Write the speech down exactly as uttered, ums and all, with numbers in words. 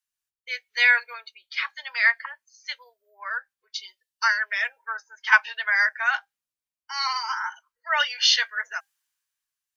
it, they're going to be Captain America Civil War, which is Iron Man versus Captain America. Uh, for all you shippers out